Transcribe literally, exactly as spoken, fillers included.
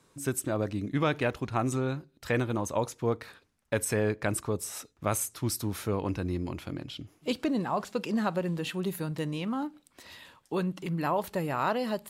Sitzt mir aber gegenüber, Gertrud Hansel, Trainerin aus Augsburg. Erzähl ganz kurz, was tust du für Unternehmen und für Menschen? Ich bin in Augsburg Inhaberin der Schule für Unternehmer. Und im Lauf der Jahre hat